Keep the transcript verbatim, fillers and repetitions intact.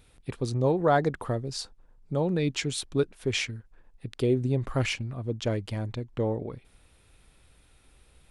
It was no ragged crevice, no nature-split fissure. It gave the impression of a gigantic doorway.